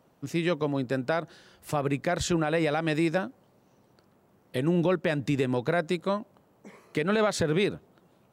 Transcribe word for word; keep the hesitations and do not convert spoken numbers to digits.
Sencillo como intentar fabricarse una ley a la medida en un golpe antidemocrático que no le va a servir